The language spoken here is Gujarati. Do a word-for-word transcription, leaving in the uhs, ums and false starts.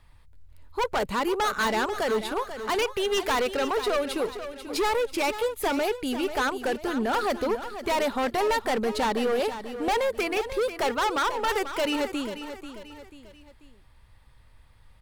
હું પથારીમાં આરામ કરું છું અને ટીવી કાર્યક્રમો જોઉં છું. જ્યારે ચેક-ઇન સમયે ટીવી કામ કરતું ન હતું, ત્યારે હોટલના કર્મચારીઓએ મને તેને ઠીક કરવામાં મદદ કરી હતી.